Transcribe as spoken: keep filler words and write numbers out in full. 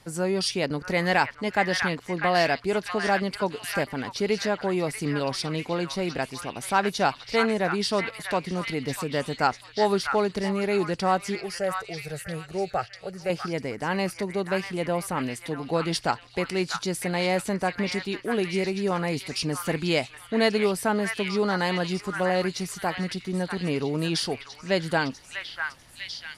za još jednog trenera, nekadašnjeg fudbalera Pirotskog radničkog Stefana Ćirića, koji osim Miloša Nikolića i Bratislava Savića trenira više od sto trideset deteta. U ovoj školi treniraju dečaci u šest uzrasnih grupa od dve hiljade jedanaestog do dve hiljade osamnaestog godišta. Petlići će se na jesen takmičiti u Ligi regiona Istočne Srbije. U nedelju osamnaestog juna najmlađi fudbaleri će se takmičiti na turniru u Nišu. Već dan